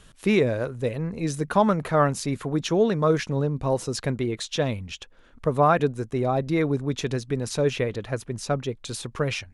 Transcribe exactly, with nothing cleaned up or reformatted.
Fear, then, is the common currency for which all emotional impulses can be exchanged, provided that the idea with which it has been associated has been subject to suppression.